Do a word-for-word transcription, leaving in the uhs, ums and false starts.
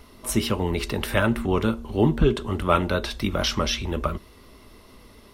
Sicherung nicht entfernt wurde, rumpelt und wandert die Waschmaschine beim